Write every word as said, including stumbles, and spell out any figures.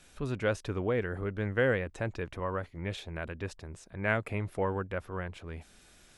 This was addressed to the waiter, who had been very attentive to our recognition at a distance, and now came forward deferentially.